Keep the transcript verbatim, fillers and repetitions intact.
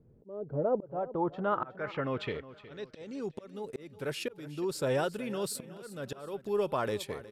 ઘણા બધા ટોચના આકર્ષણો છે અને તેની ઉપરનું એક દ્રશ્ય બિંદુ સહ્યાદ્રીનો સુંદર નજારો પૂરો પાડે છે.